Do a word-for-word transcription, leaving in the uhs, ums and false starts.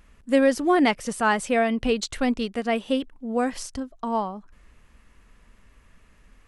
There is one exercise here on page twenty that I hate worst of all.